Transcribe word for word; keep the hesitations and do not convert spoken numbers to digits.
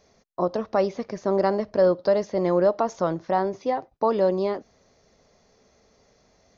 Otros países que son grandes productores en Europa son Francia, Polonia.